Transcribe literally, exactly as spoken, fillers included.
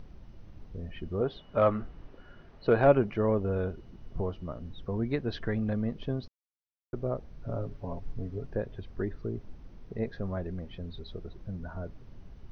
There she was. Um, so how to draw the pause buttons? Well, we get the screen dimensions about, uh, well, we looked at just briefly. The X and Y dimensions are sort of in the H U D